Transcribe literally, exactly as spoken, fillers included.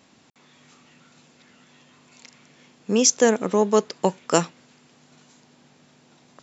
мистер робот окко